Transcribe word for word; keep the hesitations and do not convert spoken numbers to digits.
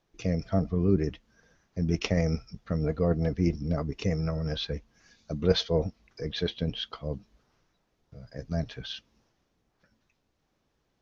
became convoluted and became, from the Garden of Eden, now became known as a, a blissful existence called uh, Atlantis.